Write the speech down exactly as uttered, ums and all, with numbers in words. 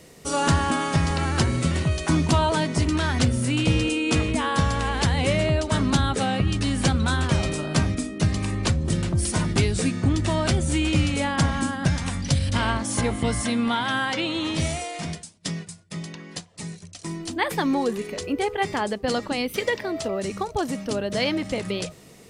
Cola de maresia, eu amava e desamava, só beijo e com poesia. Ah, se eu fosse marinheiro. Nessa música, interpretada pela conhecida cantora e compositora da M P B